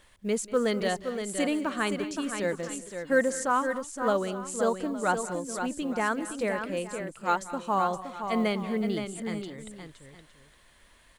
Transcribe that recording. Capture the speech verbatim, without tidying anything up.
Miss Belinda, sitting behind the tea service, heard a soft, flowing, silken rustle sweeping down the staircase and across the hall, and then her niece entered.